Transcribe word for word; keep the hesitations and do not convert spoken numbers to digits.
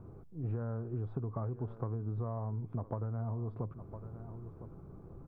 že, že se dokáže postavit za napadeného, za slabší.